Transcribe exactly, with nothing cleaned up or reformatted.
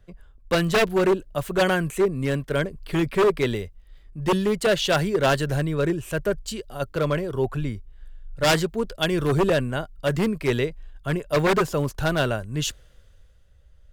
पंजाबवरील अफगाणांचे नियंत्रण खिळखिळे केले, दिल्लीच्या शाही राजधानीवरील सततची आक्रमणे रोखली, राजपूत आणि रोहिल्यांना अधीन केले आणि अवध संस्थानाला निष्प्रभ